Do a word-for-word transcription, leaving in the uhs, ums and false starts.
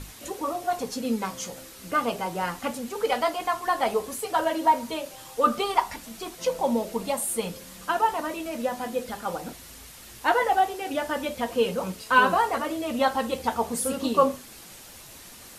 tukola okuba tekiri nakyo galegaya kati jjukira gagenda kulagayo okusinga lwali badde odeera kati gye kikoma okulya ssente abaana balina ebyapa by'ettaka wano abaana balina ebyapa by'ettaka eno abaana balina ebyapa by'ettaka ku sikiiro